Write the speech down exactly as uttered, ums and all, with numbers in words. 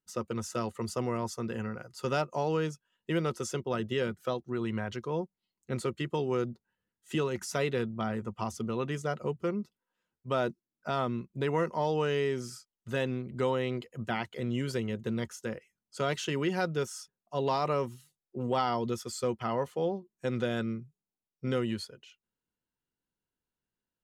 up in a cell from somewhere else on the internet. So that always, even though it's a simple idea, it felt really magical. And so people would feel excited by the possibilities that opened, but um, they weren't always then going back and using it the next day. So actually we had this, a lot of, wow, this is so powerful, and then no usage.